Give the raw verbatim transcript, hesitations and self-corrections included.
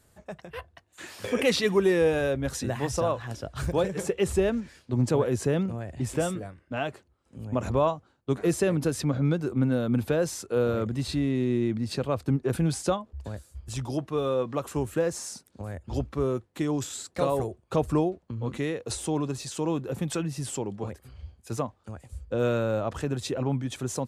ما كاينش يقول لي ميرسي بونسوار وي سي اس ام دونك انت هو اس ام اسلام معاك مرحبا دونك اس ام انت سي محمد من من فاس بديتي بديتي الراب في ألفين وستة جي جروب بلاك فلو فلاس جروب كيوس كاو كاو فلو اوكي السولو درتي السولو ألفين وتسعة درتي السولو بوحدك سي سا ابخي درتي البوم بيوتيفول سان